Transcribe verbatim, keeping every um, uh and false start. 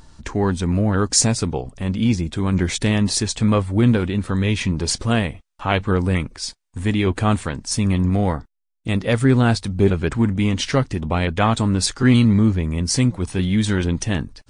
towards a more accessible and easy-to-understand system of windowed information display, hyperlinks, video conferencing and more. And every last bit of it would be instructed by a dot on the screen moving in sync with the user's intent.